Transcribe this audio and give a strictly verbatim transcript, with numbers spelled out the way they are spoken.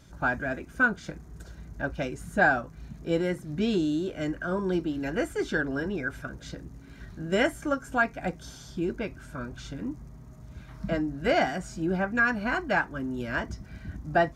quadratic function. Okay, so it is b and only b. Now this is your linear function. This looks like a cubic function. And this, you have not had that one yet, but